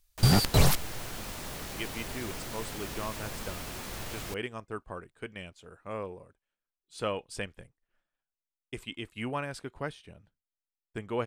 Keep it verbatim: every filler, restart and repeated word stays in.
Get V two, it's mostly gone, that's done. Just waiting on third party. Couldn't answer. Oh, Lord. So, same thing. If you, if you want to ask a question, then go